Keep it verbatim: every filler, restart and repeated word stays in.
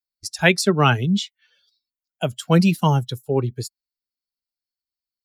takes a range of twenty-five to forty percent